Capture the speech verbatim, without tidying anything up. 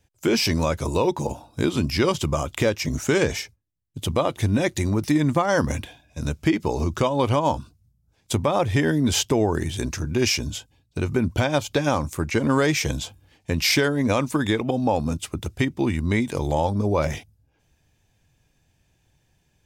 Fishing like a local isn't just about catching fish. It's about connecting with the environment and the people who call it home. It's about hearing the stories and traditions that have been passed down for generations and sharing unforgettable moments with the people you meet along the way.